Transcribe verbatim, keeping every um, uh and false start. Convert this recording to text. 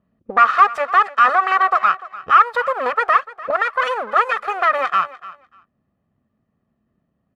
ᱵᱟᱦᱟ ᱪᱮᱛᱟᱱ ᱟᱞᱚᱢ ᱞᱮᱵᱮᱫᱚᱜᱼᱟ᱾ ᱟᱢ ᱡᱩᱫᱤᱢ ᱞᱮᱵᱮᱫᱟ ᱚᱱᱟ ᱠᱚ ᱤᱧ ᱵᱟᱹᱧ ᱟᱹᱠᱷᱨᱤᱧ ᱫᱟᱲᱮᱭᱟᱜᱼᱟ᱾